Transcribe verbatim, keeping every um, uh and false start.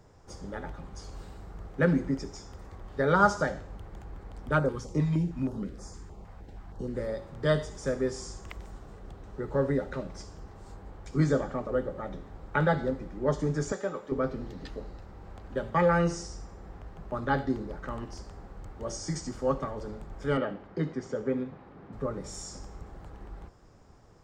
in that account. Let me repeat it. The last time that there was any movement in the debt service recovery account, reserve account, I beg your pardon, under the M P P was twenty-second October twenty twenty-four. The balance on that day in the account was sixty-four thousand three hundred eighty-seven dollars.